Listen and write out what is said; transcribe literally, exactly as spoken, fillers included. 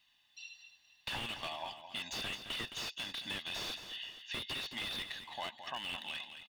Carnival in Saint Kitts and Nevis features music quite prominently.